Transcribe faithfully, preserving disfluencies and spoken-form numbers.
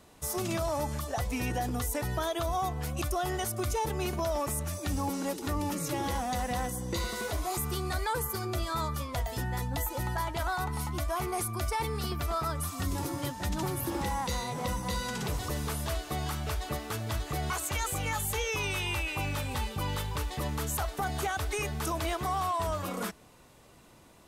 Unió, la vida nos separó y tú al escuchar mi voz, mi nombre pronunciarás. El destino nos unió, la vida nos separó y tú al escuchar mi voz, mi nombre pronunciarás. Así, así, así, zapateadito mi amor.